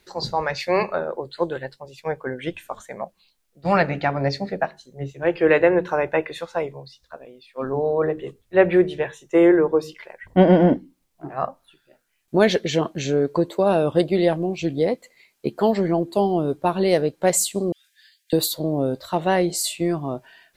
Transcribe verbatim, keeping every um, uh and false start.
transformation euh, autour de la transition écologique, forcément, dont la décarbonation fait partie. Mais c'est vrai que l'ADEME ne travaille pas que sur ça, ils vont aussi travailler sur l'eau, la, bi la biodiversité, le recyclage. Mmh, mmh. Voilà. Super. Moi, je, je, je côtoie régulièrement Juliette, et quand je l'entends parler avec passion de son travail sur